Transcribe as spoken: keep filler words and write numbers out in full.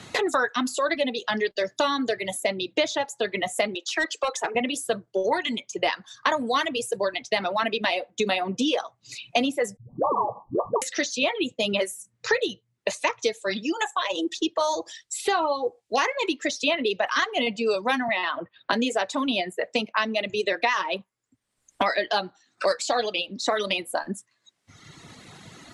convert, I'm sort of going to be under their thumb. They're going to send me bishops. They're going to send me church books. I'm going to be subordinate to them. I don't want to be subordinate to them. I want to be my, do my own deal. And he says, this Christianity thing is pretty effective for unifying people. So why don't I be Christianity, but I'm going to do a runaround on these Ottonians that think I'm going to be their guy, or, um, or Charlemagne, Charlemagne's sons.